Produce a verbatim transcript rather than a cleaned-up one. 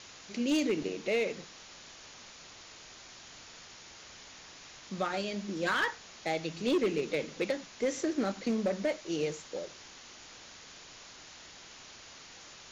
related. Y and P are directly related. Beta, this is nothing but the A S curve.